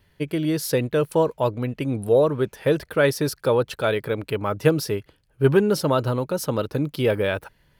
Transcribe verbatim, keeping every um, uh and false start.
के लिए centre for augmenting war with health crisis कवच कार्यक्रम के माध्यम से विभिन्न समाधानों का समर्थन किया गया था।